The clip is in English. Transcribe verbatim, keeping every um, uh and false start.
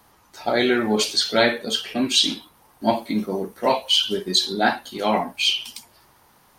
Tyler was described as clumsy, knocking over props with his lanky arms.